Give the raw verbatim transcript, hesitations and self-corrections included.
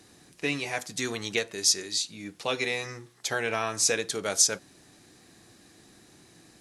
thing you have to do when you get this is you plug it in, turn it on, set it to about seven.